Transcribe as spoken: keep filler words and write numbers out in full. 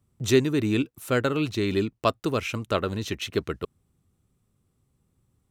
ജനുവരിയിൽ ഫെഡറൽ ജയിലിൽ പത്ത് വർഷം തടവിന് ശിക്ഷിക്കപ്പെട്ടു.